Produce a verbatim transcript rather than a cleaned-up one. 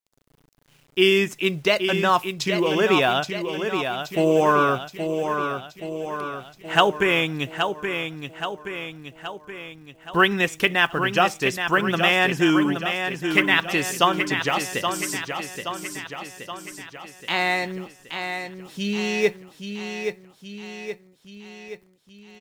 is in debt is enough in to debt Olivia, to Olivia for for for helping helping helping helping bring this kidnapper to justice, bring the man who kidnapped his son to justice, and and he he he he he